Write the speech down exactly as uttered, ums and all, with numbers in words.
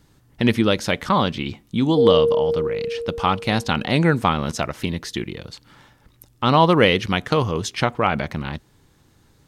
And if you like psychology, you will love All the Rage, the podcast on anger and violence out of Phoenix Studios. On All the Rage, my co-host Chuck Rybeck and I